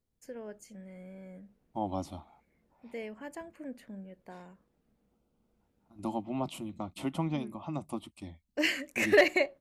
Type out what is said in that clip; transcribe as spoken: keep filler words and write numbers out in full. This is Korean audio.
스러워지는. 어, 맞아. 네, 화장품 종류다. 너가 못 맞추니까 결정적인 음. 거 하나 더 줄게. 우리 그래.